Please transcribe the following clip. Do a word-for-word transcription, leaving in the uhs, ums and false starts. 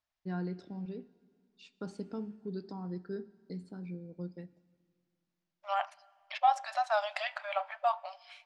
Et à l'étranger, je passais pas beaucoup de temps avec eux et ça, je regrette. Ouais. Je pense que ça, c'est un regret que la plupart ont.